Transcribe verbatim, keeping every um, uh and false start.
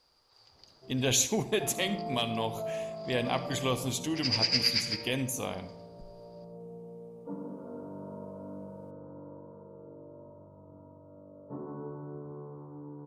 In der Schule denkt man noch, wer ein abgeschlossenes Studium hat, muss intelligent sein.